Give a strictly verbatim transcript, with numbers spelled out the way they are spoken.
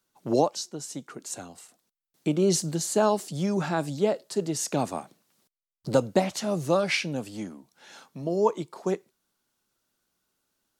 What's the secret self? It is the self you have yet to discover, the better version of you, more equipped